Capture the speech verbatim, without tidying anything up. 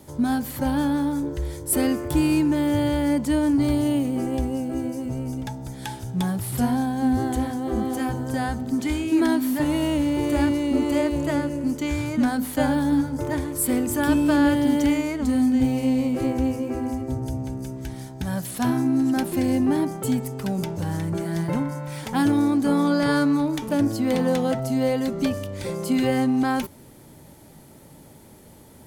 ma femme, celle qui m'est donnée, ma femme, ma fée, ma femme, celle qui m'est donnée, ma femme m'a fait ma petite compagne. Allons, allons dans la montagne, tu es le roc, tu es le pic, tu es ma